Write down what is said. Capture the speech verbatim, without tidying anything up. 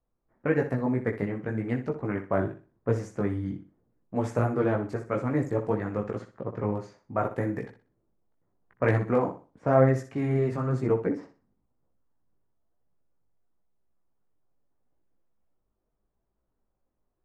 Pero ya tengo mi pequeño emprendimiento con el cual pues estoy mostrándole a muchas personas y estoy apoyando a otros, a otros bartenders. Por ejemplo, ¿sabes qué son los siropes?